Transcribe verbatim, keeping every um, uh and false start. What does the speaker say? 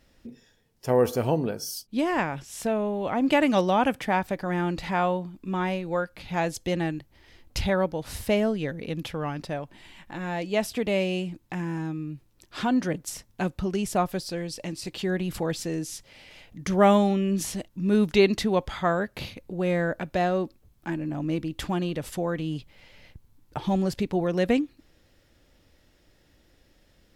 towards the homeless. Yeah, so I'm getting a lot of traffic around how my work has been a terrible failure in Toronto. Uh, yesterday, um, hundreds of police officers and security forces, drones moved into a park where about, I don't know, maybe twenty to forty homeless people were living.